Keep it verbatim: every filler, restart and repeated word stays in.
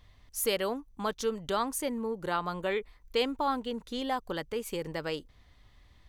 செரோங் மற்றும் டாங்சென்மு கிராமங்கள் தெம்பாங்கின் கீலா குலத்தைச் சேர்ந்தவை.